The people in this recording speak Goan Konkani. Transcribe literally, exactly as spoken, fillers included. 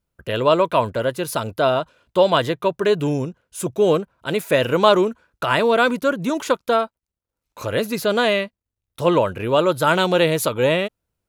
हॉटेलवालो कावंटराचेर सांगता तो म्हाजे कपडे धुवन, सुकोवन आनी फॅर्र मारून कांय वरांभीतर दिवंक शकता. खरेंच दिसना हें. तो लॉंड्रीवालो जाणा मरे हें सगळें?